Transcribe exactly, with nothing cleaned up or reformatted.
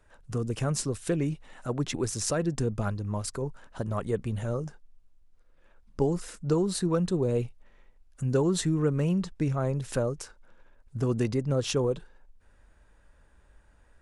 though the Council of Philly, at which it was decided to abandon Moscow, had not yet been held. Both those who went away and those who remained behind felt, though they did not show it,